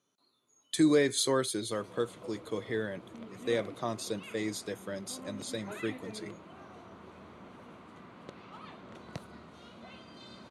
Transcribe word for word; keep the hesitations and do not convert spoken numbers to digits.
Two-wave sources are perfectly coherent if they have a constant phase difference and the same frequency.